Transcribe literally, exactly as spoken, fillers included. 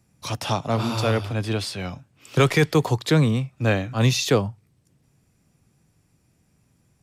같아라고 문자를 아... 보내드렸어요. 이렇게 또 걱정이 네. 많으시죠?